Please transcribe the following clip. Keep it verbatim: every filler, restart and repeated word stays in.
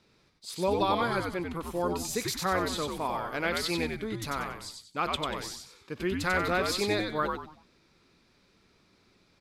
Slow Llama has been performed six times so far, and I've seen it three times, not twice. The three times I've seen it were...